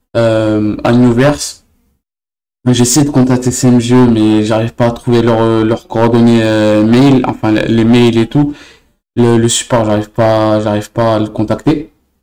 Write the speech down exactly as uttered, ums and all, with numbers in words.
euh, à Newverse. J'essaie de contacter C M G E, mais j'arrive pas à trouver leurs leur coordonnées euh, mail, enfin les mails et tout. Le, le support, j'arrive pas, j'arrive pas à le contacter.